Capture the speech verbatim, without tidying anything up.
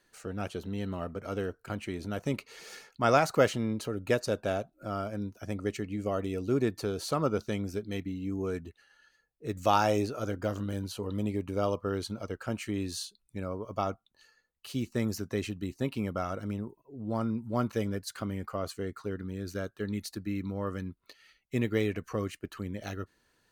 for not just Myanmar, but other countries. And I think my last question sort of gets at that. Uh, and I think, Richard, you've already alluded to some of the things that maybe you would advise other governments or mini-grid developers in other countries, you know, about key things that they should be thinking about. I mean, one one thing that's coming across very clear to me is that there needs to be more of an integrated approach between the agriculture